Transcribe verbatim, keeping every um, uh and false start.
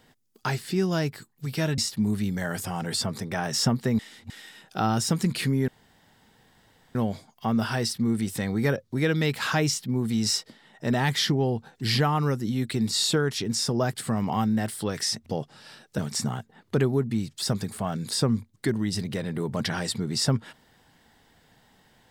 I feel like we got a movie marathon or something, guys. Something, uh, something communal on the heist movie thing. We got to we got to make heist movies an actual genre that you can search and select from on Netflix. Well, no, it's not, but it would be something fun. Some good reason to get into a bunch of heist movies. Some